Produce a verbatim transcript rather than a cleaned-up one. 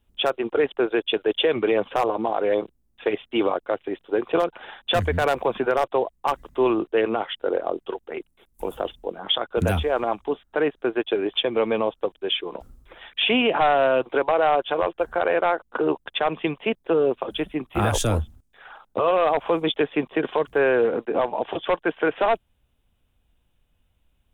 cea din treisprezece decembrie în sala mare festivă a Casei Studenților, cea pe care am considerat-o actul de naștere al trupei, cum s-ar spune. Așa că de da. aceea ne-am pus treisprezece decembrie o mie nouă sute optzeci și unu. Și uh, întrebarea cealaltă care era că, ce am simțit uh, sau ce simțiri Așa. au fost. Uh, au fost niște simțiri foarte... Au, au fost foarte stresat.